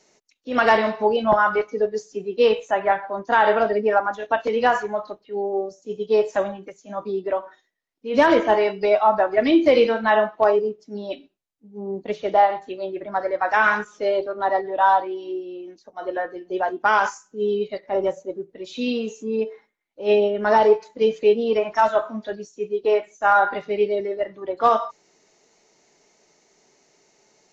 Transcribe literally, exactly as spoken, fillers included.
chi magari un pochino ha avvertito più stitichezza, chi al contrario, però devo dire la maggior parte dei casi molto più stitichezza, quindi intestino pigro. L'ideale sarebbe, vabbè, ovviamente ritornare un po' ai ritmi mh, precedenti, quindi prima delle vacanze, tornare agli orari, insomma, della- del- dei vari pasti, cercare di essere più precisi e magari preferire, in caso appunto di stitichezza, preferire le verdure cotte